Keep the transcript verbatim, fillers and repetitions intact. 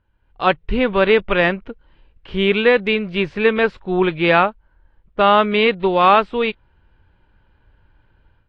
अट्ठें ब'रें परैंत्त खीरले दिन जिसलै में स्कूल गेआ तां में दुआस होई